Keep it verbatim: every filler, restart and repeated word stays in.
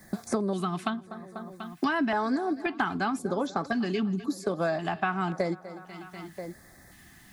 sur nos enfants? Oui, bien, on a un peu tendance, c'est drôle, je suis en train de lire beaucoup sur euh, la parentalité.